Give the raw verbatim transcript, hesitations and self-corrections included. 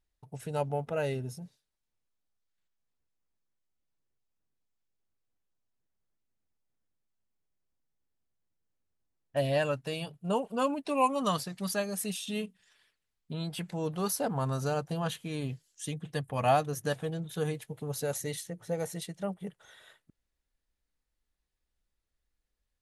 Um final bom pra eles, né? É, ela tem. Não, não é muito longa, não. Você consegue assistir em, tipo, duas semanas. Ela tem, eu acho que, cinco temporadas. Dependendo do seu ritmo que você assiste, você consegue assistir tranquilo.